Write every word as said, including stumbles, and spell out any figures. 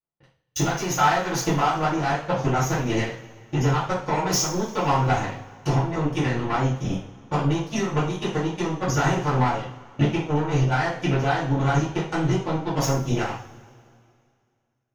चुनांचे इस आयत और उसके बाद वाली आयत का खुलासा यह है कि जहां तक कौम समूद का मामला है तो हमने उनकी रहनुमाई की और नेकी और बदी के तरीके उन पर जाहिर फरमाए, लेकिन उन्होंने हिदायत की बजाय गुमराही के अंधेपन को पसंद किया।